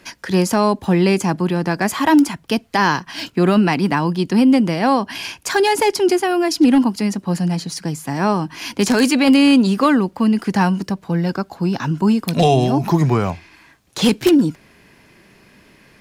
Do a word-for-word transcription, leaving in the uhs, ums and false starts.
그래서 벌레 잡으려다가 사람 잡겠다 이런 말이 나오기도 했는데요. 천연살충제 사용하시면 이런 걱정에서 벗어나실 수가 있어요. 근데 저희 집에는 이걸 놓고는 그 다음부터 벌레가 거의 안 보이거든요. 어, 그게 뭐예요? 계피입니다.